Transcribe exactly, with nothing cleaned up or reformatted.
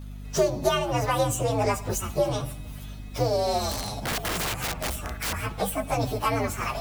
que ya nos vayan subiendo las pulsaciones, que bajar peso, bajar peso tonificándonos a la vez.